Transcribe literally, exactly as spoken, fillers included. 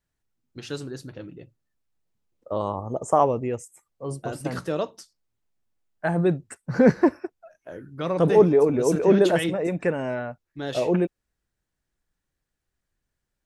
مش لازم الاسم كامل يعني. اه لا صعبة دي يا اسطى، اصبر اديك ثانية. اختيارات. اهبد. جرب طب قول لي تهبط قول لي بس قول ما لي قول لي تهبطش الاسماء بعيد. يمكن أ- ماشي. اقول لي.